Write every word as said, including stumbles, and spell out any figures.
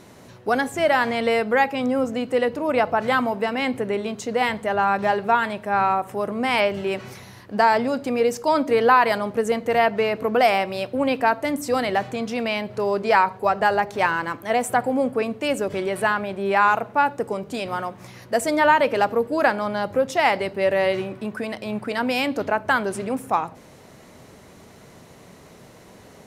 Buonasera, nelle breaking news di Teletruria parliamo ovviamente dell'incidente alla Galvanica Formelli. Dagli ultimi riscontri l'area non presenterebbe problemi, unica attenzione l'attingimento di acqua dalla Chiana. Resta comunque inteso che gli esami di ARPAT continuano. Da segnalare che la Procura non procede per inquinamento trattandosi di un fatto